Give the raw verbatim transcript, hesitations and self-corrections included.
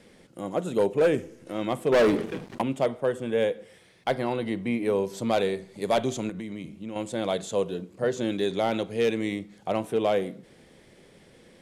Um, I just go play. Um, I feel like I'm the type of person that I can only get beat if somebody, if I do something to beat me. You know what I'm saying? Like, so the person that's lined up ahead of me, I don't feel like